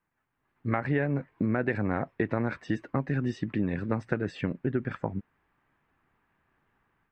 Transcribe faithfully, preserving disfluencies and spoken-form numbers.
Marian Maderna est un artiste interdisciplinaire d'installation et de performance.